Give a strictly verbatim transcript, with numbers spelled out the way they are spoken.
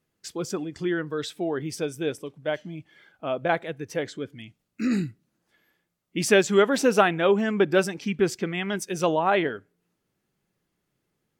explicitly clear in verse four. He says this. Look back me, uh, back at the text with me. He says, whoever says, I know him, but doesn't keep his commandments is a liar.